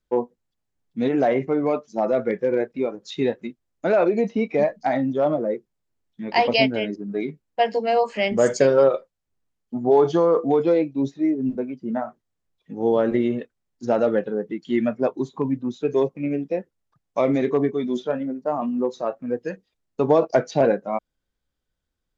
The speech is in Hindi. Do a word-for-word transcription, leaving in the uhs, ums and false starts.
तो मेरी लाइफ भी बहुत ज्यादा बेटर रहती और अच्छी रहती। मतलब अभी भी ठीक है, आई एंजॉय माई लाइफ, मेरे को आई पसंद गेट है मेरी इट। जिंदगी। पर तुम्हें वो फ्रेंड्स बट चाहिए। वो जो वो जो एक दूसरी जिंदगी थी ना, वो वाली ज्यादा बेटर रहती, कि मतलब उसको भी दूसरे दोस्त नहीं मिलते और मेरे को भी कोई दूसरा नहीं मिलता, हम लोग साथ में रहते तो बहुत अच्छा रहता।